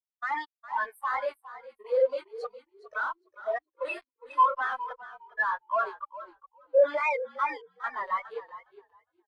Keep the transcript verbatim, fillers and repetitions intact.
निर्मित